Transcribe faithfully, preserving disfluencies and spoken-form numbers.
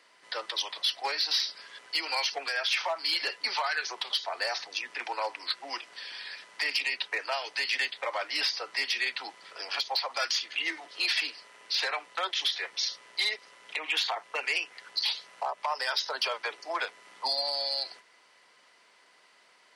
tantas outras coisas, e o nosso Congresso de Família e várias outras palestras de Tribunal do Júri, de direito penal, de direito trabalhista, de direito responsabilidade civil, enfim, serão tantos os temas. E eu destaco também a palestra de abertura do